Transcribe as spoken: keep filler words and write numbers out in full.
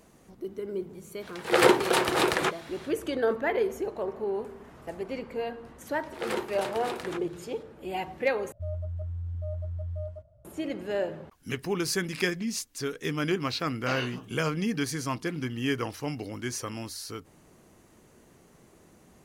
de deux mille dix-sept en février. Mais puisqu'ils n'ont pas réussi au concours, ça veut dire que soit ils feront le métier et après aussi, s'ils veulent. Mais pour le syndicaliste Emmanuel Machandari, l'avenir de ces centaines de milliers d'enfants burundais s'annonce